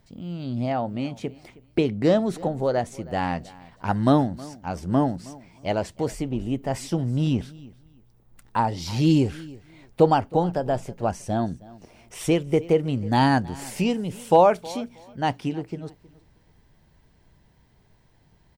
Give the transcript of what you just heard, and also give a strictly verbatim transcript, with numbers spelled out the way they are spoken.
Sim, realmente pegamos com voracidade. As mãos, as mãos, elas possibilitam assumir, agir, tomar conta da situação, ser determinado, firme e forte naquilo que nos